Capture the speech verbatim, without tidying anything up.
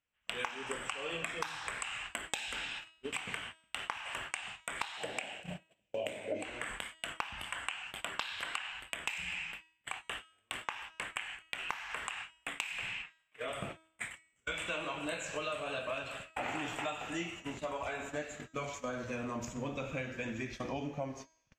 Sehr gut am Steuerchen. Gut. Ja, öfter noch einen Netzroller, weil der Ball ziemlich flach liegt. Ich habe auch eines Netz geblockt, weil der noch ein bisschen runterfällt, wenn der Weg von oben kommt.